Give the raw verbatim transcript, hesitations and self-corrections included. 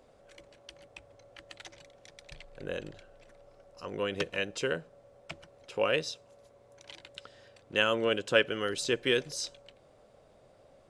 And then I'm going to hit enter twice. Now I'm going to type in my recipients.